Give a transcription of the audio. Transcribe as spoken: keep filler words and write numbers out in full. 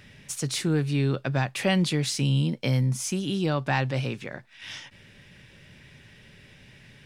It's the two of you about trends you're seeing in C E O bad behavior.